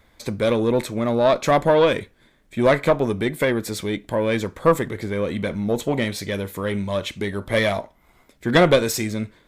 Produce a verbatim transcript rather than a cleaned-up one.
To bet a little to win a lot, try parlay. If you like a couple of the big favorites this week, parlays are perfect because they let you bet multiple games together for a much bigger payout. If you're going to bet this season,